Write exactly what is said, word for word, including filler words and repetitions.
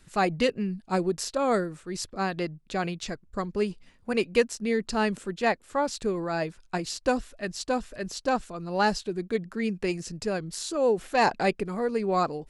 "If I didn't, I would starve," responded Johnny Chuck promptly. "When it gets near time for Jack Frost to arrive, I stuff and stuff and stuff on the last of the good green things until I'm so fat I can hardly waddle.